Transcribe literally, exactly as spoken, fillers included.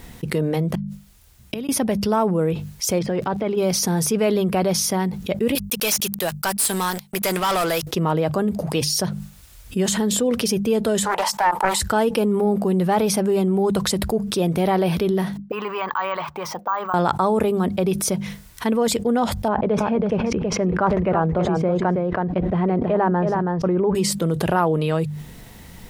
Elizabeth Lowry seisoi ateljeessaan sivellin kädessään ja yritti keskittyä katsomaan, miten valo leikki maljakon kukissa. Jos hän sulkisi tietoisuudestaan pois kaiken muun kuin värisävyjen muutokset kukkien terälehdillä, pilvien ajelehtiessä taivaalla auringon editse, hän voisi unohtaa edes hetkeksi sen katkeran tosiseikan, että hänen elämänsä oli luhistunut raunioiksi.